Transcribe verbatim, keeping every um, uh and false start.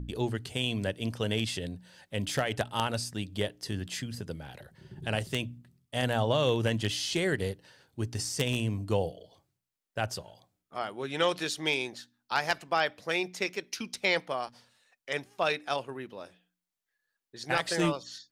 He overcame that inclination and tried to honestly get to the truth of the matter. And I think N L O then just shared it with the same goal. That's all. All right. Well, you know what this means. I have to buy a plane ticket to Tampa and fight El Horrible. There's nothing Actually, else.